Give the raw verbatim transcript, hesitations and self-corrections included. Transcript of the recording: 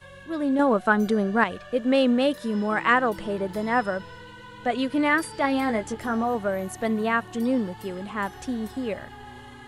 really know if I'm doing right. It may make you more addlepated than ever, but you can ask Diana to come over and spend the afternoon with you and have tea here.